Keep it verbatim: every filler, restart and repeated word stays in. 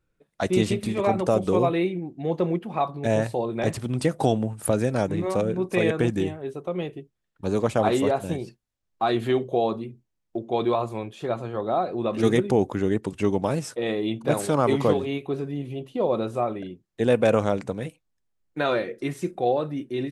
Aí Sim, tinha tinha gente que de jogar no console computador, ali e monta muito rápido no é. console, Aí, né? tipo, não tinha como fazer nada, a gente só, Não, não só ia tinha, não perder. tinha, exatamente. Mas eu gostava de Aí, Fortnite. assim, aí veio o C O D, o C O D e o Warzone, tu chegasse a jogar, o da Joguei Blizzard? pouco, joguei pouco. Tu jogou mais? É, Como é que então, funcionava o eu código? joguei coisa de vinte horas ali. Ele é Battle Royale também? Não, é, esse C O D, ele